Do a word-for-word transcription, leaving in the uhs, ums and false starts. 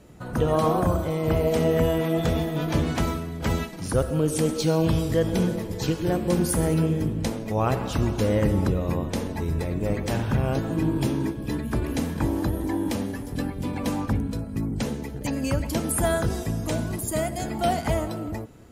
Đó em, giọt mưa rơi trong đất, chiếc lá bông xanh, hoa chu bé nhỏ để ngày ngày ta hát. Tình yêu trong sáng cũng sẽ đến với em.